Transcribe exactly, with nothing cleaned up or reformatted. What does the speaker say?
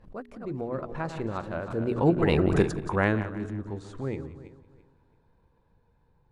What could be more appassionata than the opening with its grand rhythmical swing?